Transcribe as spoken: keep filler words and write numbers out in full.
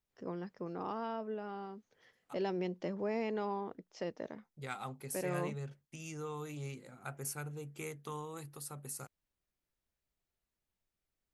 que con las que uno habla, el ambiente es bueno, etcétera. Ya, aunque sea Pero divertido y a pesar de que todo esto, a pesar